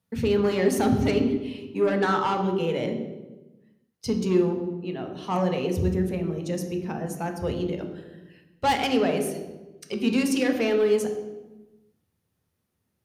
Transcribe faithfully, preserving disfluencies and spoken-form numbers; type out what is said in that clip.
family or something, you are not obligated to do, you know, holidays with your family just because that's what you do. But anyways, if you do see your families,